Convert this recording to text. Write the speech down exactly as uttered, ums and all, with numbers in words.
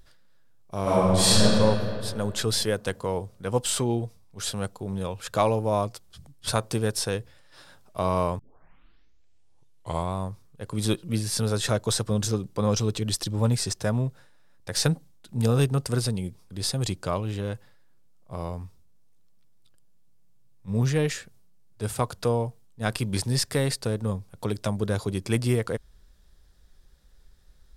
A už jsem jako se naučil svět jako DevOpsu, už jsem jako uměl škálovat, psát ty věci. A, a jako víc, víc jsem začal jako se ponořit do těch distribuovaných systémů, tak jsem měl jedno tvrzení, kdy jsem říkal, že uh, můžeš de facto nějaký business case, to je jedno, kolik tam bude chodit lidi, jako